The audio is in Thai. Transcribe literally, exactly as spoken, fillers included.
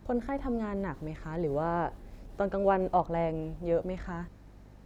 คนไข้ทำงานหนักไหมคะหรือว่าตอนกลางวันออกแรงเยอะไหมคะ